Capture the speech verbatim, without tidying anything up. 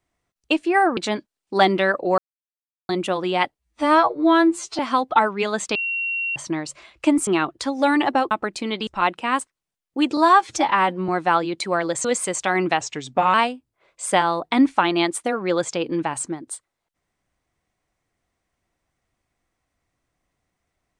If you're a agent, lender, or in Joliet that wants to help our real estate listeners consent out to learn about Opportunity Podcast, we'd love to add more value to our list to assist our investors buy, sell, and finance their real estate investments.